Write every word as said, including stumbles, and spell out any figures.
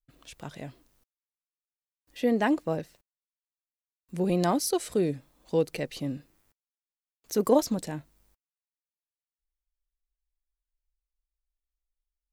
sprach er. »Schönen Dank, Wolf.« »Wo hinaus so früh, Rotkäppchen?« »Zur Großmutter.«